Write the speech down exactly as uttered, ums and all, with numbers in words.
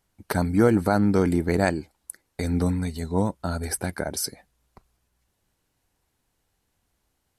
Cambió al bando liberal, en donde llegó a destacarse.